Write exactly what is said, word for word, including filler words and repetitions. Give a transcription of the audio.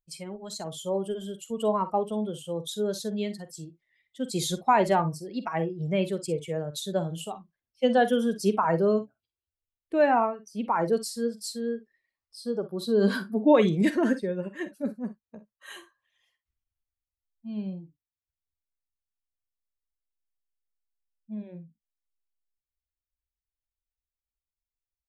以前我小时候就是初中啊、高中的时候吃了生腌才几就几十块这样子，一百以内就解决了，吃的很爽。现在就是几百都，对啊，几百就吃吃吃的不是不过瘾，觉得，嗯嗯